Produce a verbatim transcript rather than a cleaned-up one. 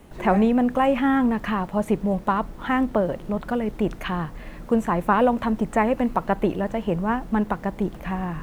แถวนี้มันใกล้ห้างนะคะพอสิบโมงปั๊บห้างเปิดรถก็เลยติดค่ะคุณสายฟ้าลองทำจิตใจให้เป็นปกติแล้วจะเห็นว่ามันปกติค่ะ